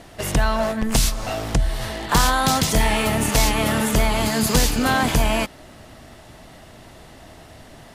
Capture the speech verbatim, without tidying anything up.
Stones. I'll dance, dance, dance with my hands.